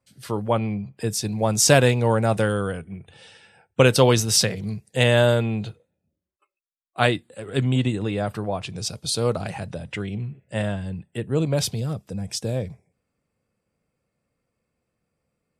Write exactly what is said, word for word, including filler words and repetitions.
for one, it's in one setting or another, and but it's always the same. And I immediately after watching this episode, I had that dream, and it really messed me up the next day.